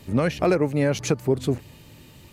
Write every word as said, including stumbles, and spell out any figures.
ale również przetwórców